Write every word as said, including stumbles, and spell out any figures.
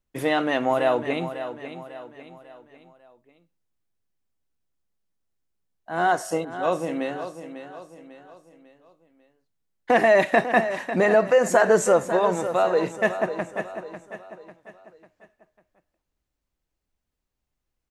Vem à memória alguém? Ah, sim, jovem mesmo. É, melhor pensar dessa forma, fala aí.